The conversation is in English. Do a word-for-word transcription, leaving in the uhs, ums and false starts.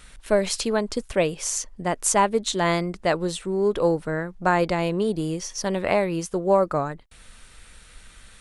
First he went to Thrace, that savage land that was ruled over by Diomedes, son of Ares, the war god.